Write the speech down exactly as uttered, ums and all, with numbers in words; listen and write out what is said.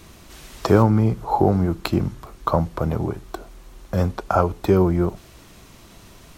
Tell me whom you keep company with, and I'll tell you.